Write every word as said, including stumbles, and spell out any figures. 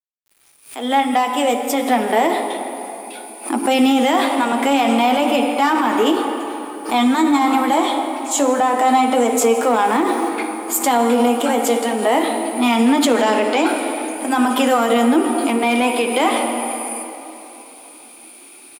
എല്ലാം ഉണ്ടാക്കി വെച്ചിട്ടുണ്ട്. അപ്പോൾ ഇനി ഇത് നമുക്ക് എണ്ണയിലേക്ക് ഇട്ടാൽ മതി. എണ്ണ ഞാനിവിടെ ചൂടാക്കാനായിട്ട് വെച്ചേക്കുവാണ്. സ്റ്റൗവിലേക്ക് വെച്ചിട്ടുണ്ട്. ഇനി എണ്ണ ചൂടാകട്ടെ. നമുക്കിത് ഓരോന്നും എണ്ണയിലേക്കിട്ട്